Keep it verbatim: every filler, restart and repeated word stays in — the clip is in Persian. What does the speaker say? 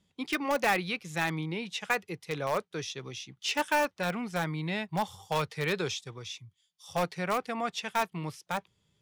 اینکه ما در یک زمینه چقدر اطلاعات داشته باشیم، چقدر در اون زمینه ما خاطره داشته باشیم، خاطرات ما چقدر مثبت